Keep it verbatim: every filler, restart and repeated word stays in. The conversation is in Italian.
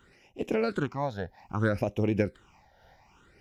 E tra le altre cose aveva fatto ridere